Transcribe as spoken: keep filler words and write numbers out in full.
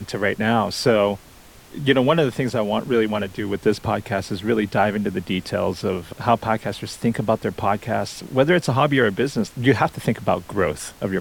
to right now. So, you know, one of the things I want really want to do with this podcast is really dive into the details of how podcasters think about their podcasts. Whether it's a hobby or a business, you have to think about growth of your